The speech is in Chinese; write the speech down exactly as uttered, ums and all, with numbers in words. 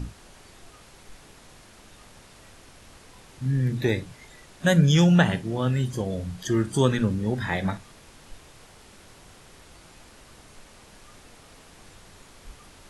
嗯，对。那你有买过那种就是做那种牛排吗？